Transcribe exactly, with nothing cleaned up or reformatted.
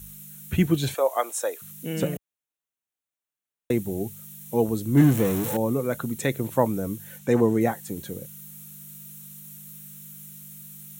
people just felt unsafe. Mm. So table or was moving or looked like could be taken from them, they were reacting to it.